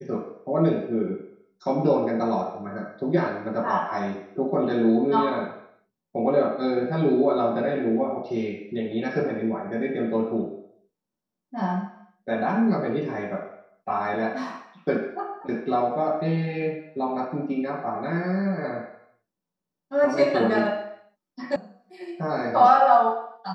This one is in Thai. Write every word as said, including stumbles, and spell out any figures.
ที่สุดเพราะว่าหนึ่งคือเขาโดนกันตลอดถูกไหมฮะทุกอย่างมันจะปลอดภัค่ะยทุกคนจะรู้นู่นเนาะนี่นั่นผมก็เลยแบบเออถ้ารู้อะเราจะได้รู้ว่าโอเคอย่างนี้นะคือแผ่นดินไหวจะได้เตรียมตัวถูกค่ะแต่ดันมาเป็นที่ไทยแบบตายแล้วตึกตึกเราก็เอะรองรับจริงๆนะเปล่านะเออก็ไม่คิดเหชัวร์อีกมือนกันเลยใช่ครับเพราะว่าเรา